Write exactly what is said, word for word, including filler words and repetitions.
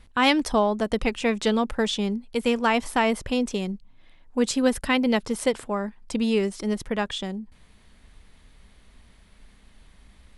I am told that the picture of General Pershing is a life-size painting, which he was kind enough to sit for to be used in this production.